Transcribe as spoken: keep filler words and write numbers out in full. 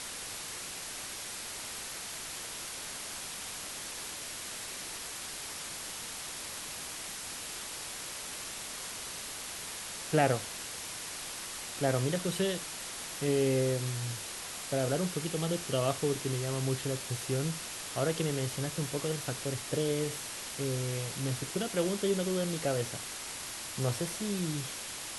Claro, claro. Mira, José, em, para hablar un poquito más de tu trabajo, porque me llama mucho la atención, ahora que me mencionaste un poco del factor estrés, eh, me surgió una pregunta y una duda en mi cabeza. No sé si